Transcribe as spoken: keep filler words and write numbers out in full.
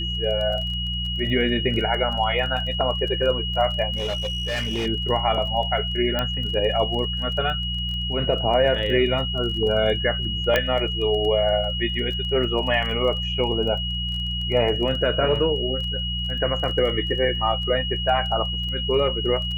فيديو اديتنج لحاجه معينه انت ما كده كده مش بتعرف تعملها، فبتعمل ايه؟ بتروح على مواقع الفريلانسنج زي اب وورك مثلا، وانت تهاير أيوة. فريلانسرز جرافيك ديزاينرز وفيديو اديتورز هم يعملوا لك الشغل ده جاهز، وانت تاخده. وانت انت مثلا تبقى متفق مع الكلاينت بتاعك على خمسمية دولار، بتروح